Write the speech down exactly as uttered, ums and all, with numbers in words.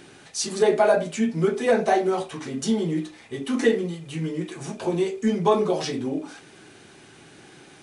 Si vous n'avez pas l'habitude, mettez un timer toutes les dix minutes et toutes les dix minutes, vous prenez une bonne gorgée d'eau.